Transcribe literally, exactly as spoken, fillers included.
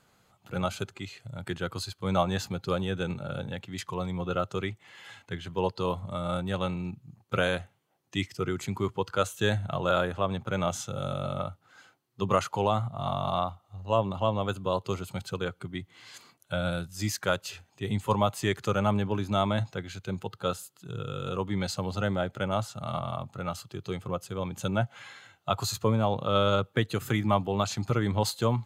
pre nás všetkých, keďže ako si spomínal, nie sme tu ani jeden nejaký vyškolení moderátori, takže bolo to nielen pre tých, ktorí účinkujú v podcaste, ale aj hlavne pre nás dobrá škola a hlavná, hlavná vec bola to, že sme chceli akoby získať tie informácie, ktoré nám neboli známe, takže ten podcast robíme samozrejme aj pre nás a pre nás sú tieto informácie veľmi cenné. Ako si spomínal, Peťo Friedman bol našim prvým hosťom,